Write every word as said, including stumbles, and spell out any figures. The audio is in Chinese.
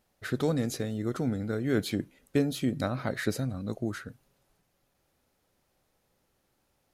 是多年前一个著名的越剧编剧南海十三郎的故事。